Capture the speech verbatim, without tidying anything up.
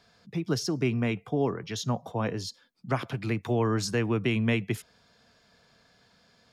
People are still being made poorer, just not quite as rapidly poorer as they were being made before.